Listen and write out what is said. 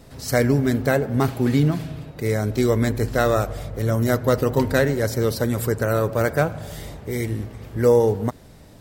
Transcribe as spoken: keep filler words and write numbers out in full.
Salud mental masculino, que antiguamente estaba en la unidad cuatro Concari y hace dos años fue trasladado para acá. El, lo